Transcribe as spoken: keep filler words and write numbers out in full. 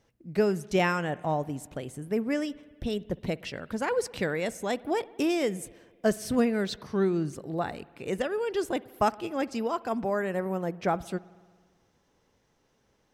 goes down at all these places. They really paint the picture. Because I was curious, like, what is a swingers cruise like? Is everyone just like fucking? Like, do you walk on board and everyone like drops their